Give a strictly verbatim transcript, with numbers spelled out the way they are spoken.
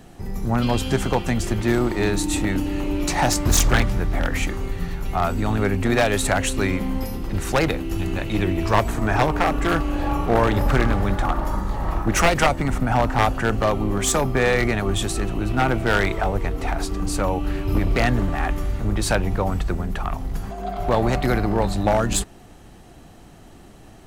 One of the most difficult things to do is to test the strength of the parachute. Uh, the only way to do that is to actually inflate it. Either you drop it from a helicopter or you put it in a wind tunnel. We tried dropping it from a helicopter, but we were so big and it was just, it was not a very elegant test. And so we abandoned that and we decided to go into the wind tunnel. Well, we had to go to the world's largest